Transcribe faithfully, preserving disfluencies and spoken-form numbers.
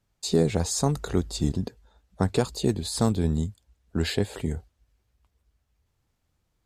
Siège à Sainte-Clotilde, un quartier de Saint-Denis, le chef-lieu.